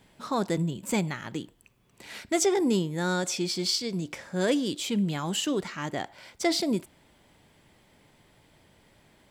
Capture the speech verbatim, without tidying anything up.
后的你在哪里？那这个你呢，其实是你可以去描述它的，这是你